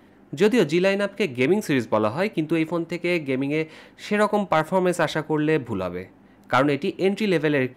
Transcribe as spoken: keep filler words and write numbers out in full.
যদিও জি line আপকে gaming series বলা হয়, কিন্তু এই ফোন থেকে গেমিংয়ে সেরকম পারফরমেন্স আশা করলে ভুল হবে, কারণ এটি এন্ট্রি লেভেলের